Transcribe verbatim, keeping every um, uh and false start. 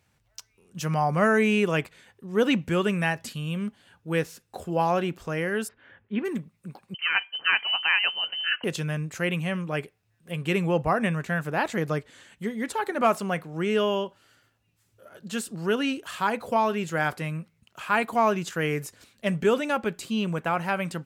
Jamal Murray, like really building that team with quality players, even and then trading him like and getting Will Barton in return for that trade. Like you're you're talking about some like real, just really high quality drafting, high quality trades, and building up a team without having to